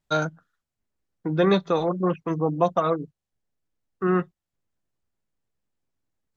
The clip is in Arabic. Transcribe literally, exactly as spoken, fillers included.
الدنيا بتبقى برضه مش متظبطة أوي. مم.